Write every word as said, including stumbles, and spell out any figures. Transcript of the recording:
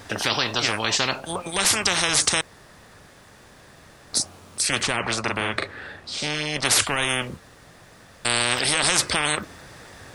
Philly, there's yeah. a voice in it. L- listen to his t- few chapters of the book. He described uh, his parent.